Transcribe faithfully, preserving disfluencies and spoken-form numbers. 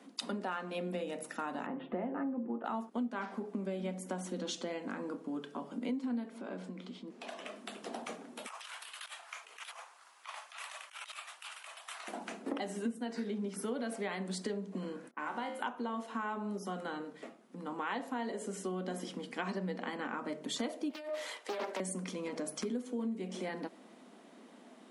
Und da nehmen wir jetzt gerade ein Stellenangebot auf und da gucken wir jetzt, dass wir das Stellenangebot auch im Internet veröffentlichen. Also es ist natürlich nicht so, dass wir einen bestimmten Arbeitsablauf haben, sondern im Normalfall ist es so, dass ich mich gerade mit einer Arbeit beschäftige. Währenddessen klingelt das Telefon, wir klären das.